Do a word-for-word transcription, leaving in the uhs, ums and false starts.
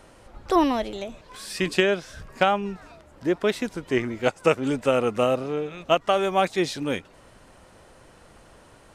Tunurile. Sincer, cam depășită tehnica asta militară, dar atât avem acces și noi.